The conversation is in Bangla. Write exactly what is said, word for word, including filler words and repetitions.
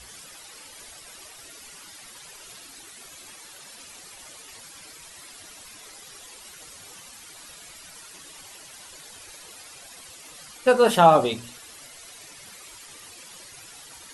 এটা তো স্বাভাবিক।